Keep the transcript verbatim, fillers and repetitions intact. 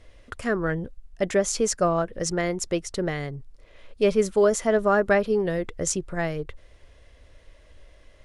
Cameron addressed his God as man speaks to man, yet his voice had a vibrating note as he prayed.